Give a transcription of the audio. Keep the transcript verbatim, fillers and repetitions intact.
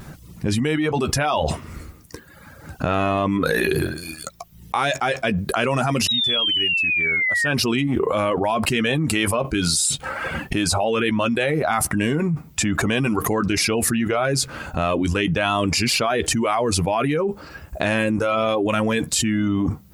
as you may be able to tell, um, I, I, I don't know how much detail to get into here. Essentially, uh, Rob came in, gave up his his holiday Monday afternoon to come in and record this show for you guys. Uh, we laid down just shy of two hours of audio. And uh, when I went to